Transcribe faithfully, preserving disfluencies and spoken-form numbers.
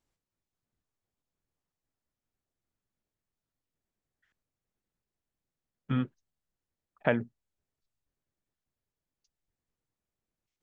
امم. حلو.